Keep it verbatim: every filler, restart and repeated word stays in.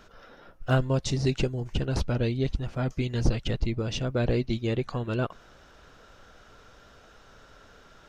اما چیزی که ممکن است برای یک نفر بی‌نزاکتی باشد، برای دیگری کاملا